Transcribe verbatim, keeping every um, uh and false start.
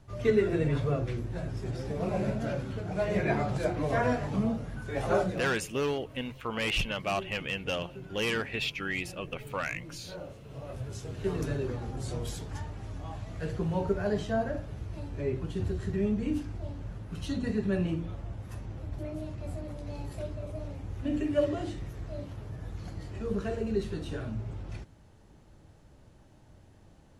There is little information about him in the later histories of the Franks. عندكم موكب على الشارع؟ اي وش انت تخدمين بيه؟ وش انت تتمنين؟ اتمنى كسر السيدة زينب من كل قلبك؟ اي شوف خلي اقول لك فد شيء عنه